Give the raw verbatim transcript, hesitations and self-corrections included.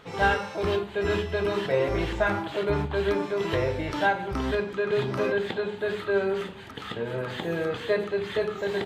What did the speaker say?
Shark, do do do do do, baby shark, do do do do do, baby shark, do do do do do do do do do do do do do do do.